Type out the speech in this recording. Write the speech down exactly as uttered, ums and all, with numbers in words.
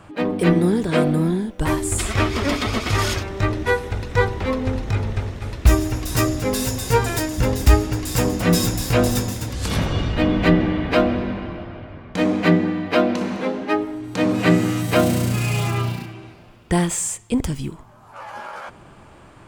Im null drei null Bass. Das Interview.